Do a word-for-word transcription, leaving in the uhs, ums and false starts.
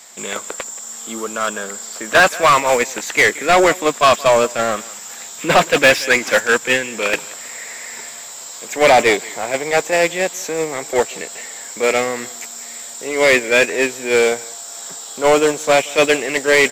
You know, you would not know. See, that's why I'm always so scared, because I wear flip-flops all the time. Not the best thing to herp in, but it's what I do. I haven't got tagged yet, so I'm fortunate. But, um, anyways, that is the northern slash southern intergrade